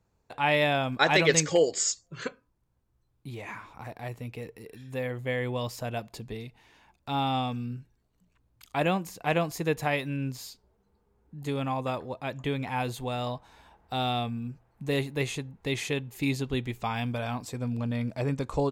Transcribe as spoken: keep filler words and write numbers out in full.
I um. I think I it's think, Colts. yeah, I, I think it, it. They're very well set up to be. Um, I don't. I don't see the Titans doing all that. Uh, doing as well. Um, they they should they should feasibly be fine, but I don't see them winning. I think the Colts